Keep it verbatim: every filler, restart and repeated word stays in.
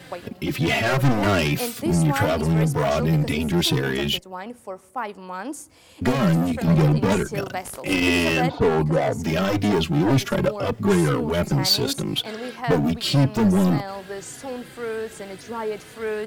If you have a knife when you're traveling abroad in dangerous areas, gun, you can get a better gun. And so the, the idea is we always try to upgrade our weapon systems, but we keep the one.